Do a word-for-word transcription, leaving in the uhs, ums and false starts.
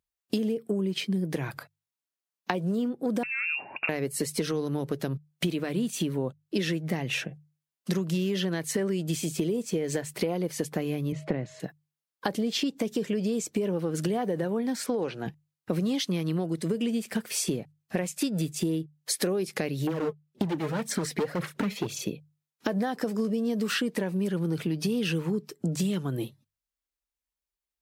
или уличных драк. Одним ударом справиться с тяжелым опытом, переварить его и жить дальше. Другие же на целые десятилетия застряли в состоянии стресса. Отличить таких людей с первого взгляда довольно сложно. Внешне они могут выглядеть как все, растить детей, строить карьеру и добиваться успехов в профессии. Однако в глубине души травмированных людей живут демоны.